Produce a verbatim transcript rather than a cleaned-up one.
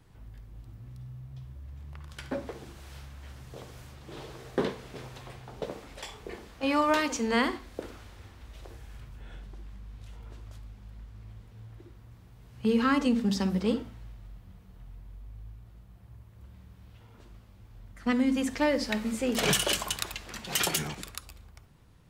Are you all right in there? Are you hiding from somebody? Can I move these clothes so I can see?